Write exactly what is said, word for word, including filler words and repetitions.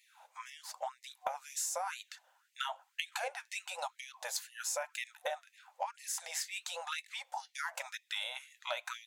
moves on the other side. Now, I'm kind of thinking about this for a second, and honestly speaking, like, people back in the day, like our